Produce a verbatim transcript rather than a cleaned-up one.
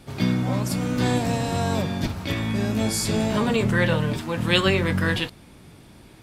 How many bird owners would really regurgitate